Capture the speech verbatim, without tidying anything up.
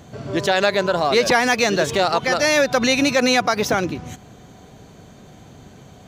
ये चाइना के अंदर हाल ये चाइना के अंदर क्या कहते हैं तबलीग नहीं करनी है पाकिस्तान की।